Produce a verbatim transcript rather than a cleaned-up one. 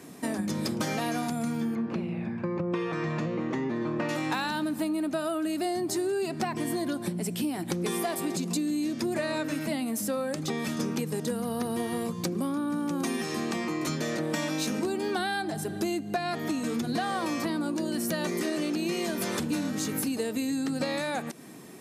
I don't care. I've been thinking about leaving too. You pack as little as you can, cause that's what you do. You put everything in storage and give the dog to mom. She wouldn't mind, there's a big backfield. A long time ago they stopped turning heels. You should see the view there.